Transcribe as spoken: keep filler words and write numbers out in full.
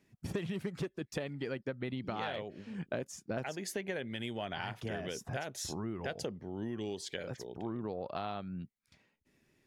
They didn't even get the ten, get like the mini buy. Yeah, that's that's at least they get a mini one after, guess, but that's, that's brutal. That's a brutal schedule. That's brutal. Um,